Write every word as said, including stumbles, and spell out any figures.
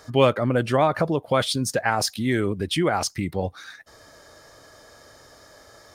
book, I'm going to draw a couple of questions to ask you that you ask people.